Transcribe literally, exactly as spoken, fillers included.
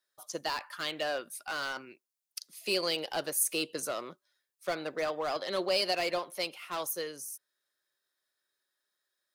to that kind of um, feeling of escapism from the real world in a way that I don't think House's